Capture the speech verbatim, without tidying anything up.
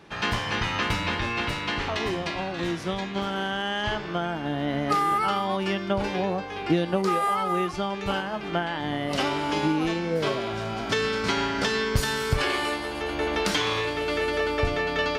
Oh, you're always on my mind. Oh, you know, you know you're always on my mind. Yeah.